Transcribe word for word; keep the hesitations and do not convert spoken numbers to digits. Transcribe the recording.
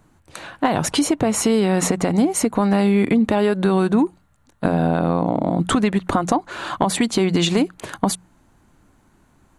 Alors, ce qui s'est passé euh, cette année, c'est qu'on a eu une période de redoux euh, en tout début de printemps. Ensuite, il y a eu des gelées. Ensuite,